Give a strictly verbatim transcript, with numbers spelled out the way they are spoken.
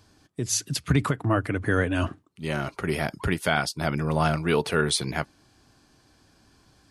it's it's a pretty quick market up here right now. Yeah, pretty ha- pretty fast, and having to rely on realtors and have